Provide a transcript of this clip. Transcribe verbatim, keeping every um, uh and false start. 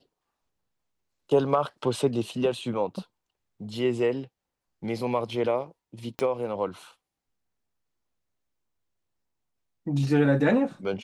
Quelle marque possède les filiales suivantes: Diesel, Maison Margiela, Victor et Rolf? Vous direz la dernière? Bonne